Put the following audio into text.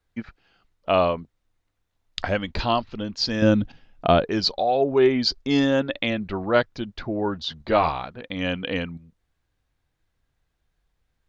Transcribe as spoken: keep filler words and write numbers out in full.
um, having confidence in, uh, is always in and directed towards God. And, and